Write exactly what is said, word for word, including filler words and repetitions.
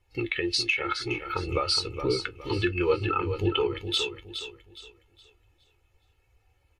in Grenzschachten an Wasserburg und im Norden am Bodolz.